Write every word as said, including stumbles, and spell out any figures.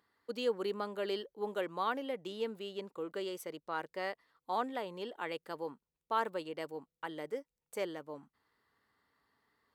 புதிய உரிமங்களில் உங்கள் மாநில டிஎம்வி-யின் கொள்கையை சரிபார்க்க ஆன்லைனில் அழைக்கவும், பார்வையிடவும் அல்லது செல்லவும்.